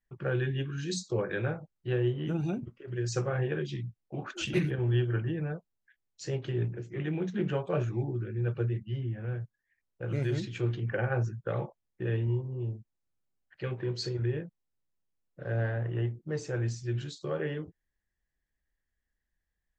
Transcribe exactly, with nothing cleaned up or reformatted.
para ler livros de história, né? E aí Uhum. eu quebrei essa barreira de curtir ler um livro ali, né? Sem que eu li muito livro de autoajuda ali na pandemia, né? Eram os livros que Uhum. tinham aqui em casa e tal. E aí fiquei um tempo sem ler, né? E aí comecei a ler esses livros de história e eu